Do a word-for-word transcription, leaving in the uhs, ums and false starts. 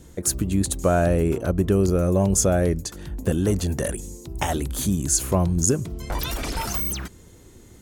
produced by Abidoza alongside the legendary Ali Keys from Zim.